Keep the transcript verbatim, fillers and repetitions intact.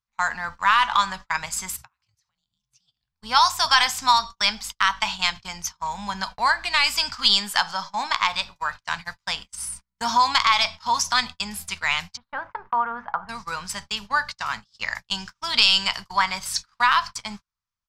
partner Brad on the premises back in twenty eighteen. We also got a small glimpse at the Hamptons home when the organizing queens of the home edit worked on her place. The home edit post on Instagram to show some photos of the rooms that they worked on here, including Gwyneth's craft and